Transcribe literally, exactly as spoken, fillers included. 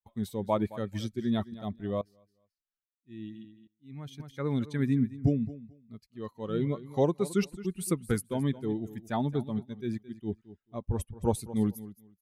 Ако ни се обадиха, виждате ли някой там при вас? И имаше, така да го наречем, един бум на такива хора. Има хората също, които са бездомните, официално бездомните, не тези, които а, просто просят на улицата.